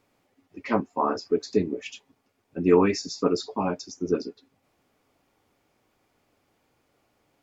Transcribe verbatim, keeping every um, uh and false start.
The campfires were extinguished, and the oasis felt as quiet as the desert.